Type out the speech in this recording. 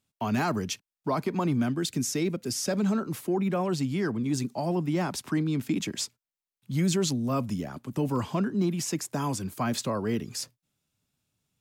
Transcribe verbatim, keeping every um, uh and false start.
On average, Rocket Money members can save up to seven hundred forty dollars a year when using all of the app's premium features. Users love the app with over one hundred eighty-six thousand five-star ratings.